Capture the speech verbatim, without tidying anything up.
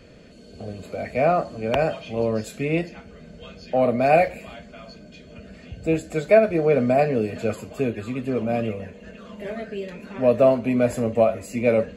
Moves back out. Look at that. Lowering speed. Automatic. There's there's got to be a way to manually adjust it too, because you can do it manually. Well, don't be messing with buttons. You got to